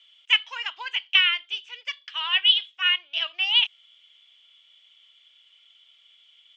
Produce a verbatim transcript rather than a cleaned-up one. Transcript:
จะคุยกับผู้จัดการดิฉันจะขอรีฟันเดี๋ยวนี้